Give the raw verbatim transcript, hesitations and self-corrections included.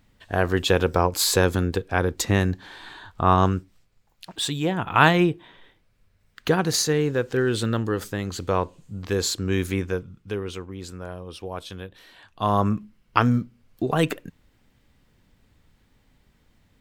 average at about seven out of ten. Um, so yeah, I gotta say that there's a number of things about this movie that there was a reason that I was watching it. Um, I'm like